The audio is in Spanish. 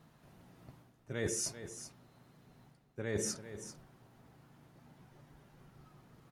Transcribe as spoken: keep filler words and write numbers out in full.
Tres. Tres. Tres.